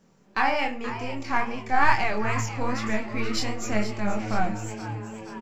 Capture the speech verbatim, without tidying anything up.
I am meeting Tamika at West Coast Recreation Centre first.